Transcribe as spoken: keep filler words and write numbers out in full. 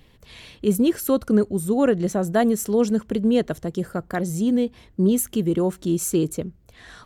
Из них сотканы узоры для создания сложных предметов, таких как корзины, миски, веревки и сети.